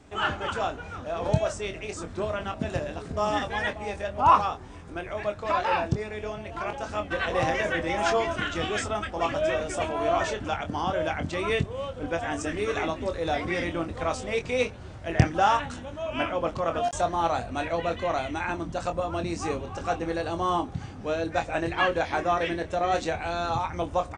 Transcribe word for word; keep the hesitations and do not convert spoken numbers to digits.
مجال روبا السيد عيسى بدوره ناقله، الاخطاء ما نبيه في المباراه، ملعوبه الكره الى ليريلون كرتخب عليها بدا ينشط في الجهه اليسرى، انطلاقه صفوي راشد لاعب مهاري ولاعب جيد، البث عن زميل على طول الى ليريلون كراسنيكي العملاق، ملعوبه الكره بالسماره، ملعوبه الكره مع منتخب ماليزيا والتقدم الى الامام والبحث عن العوده، حذاري من التراجع، اعمل ضغط